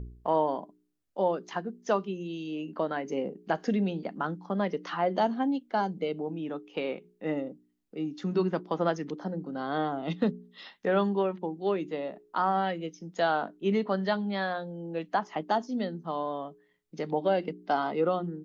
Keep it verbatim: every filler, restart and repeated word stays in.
어, 어, 자극적이거나 이제 나트륨이 많거나 이제 달달하니까 내 몸이 이렇게 예, 이 중독에서 벗어나지 못하는구나. 이런 걸 보고 이제 아, 이제 진짜 일 권장량을 따, 잘 따지면서 이제 먹어야겠다. 이런